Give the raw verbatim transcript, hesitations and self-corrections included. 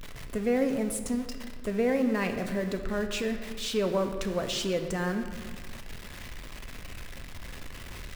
The very instant, the very night of her departure, she awoke to what she had done.